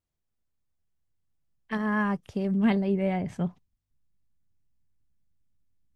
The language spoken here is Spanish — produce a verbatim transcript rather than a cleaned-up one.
Ah, qué mala idea eso.